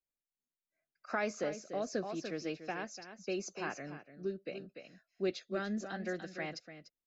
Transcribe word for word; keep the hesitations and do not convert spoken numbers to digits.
Crisis also features a fast bass pattern looping, which runs under the frantic.